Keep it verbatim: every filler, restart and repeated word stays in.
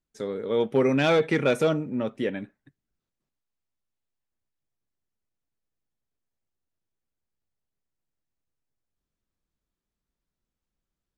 o, o por una X razón no tienen.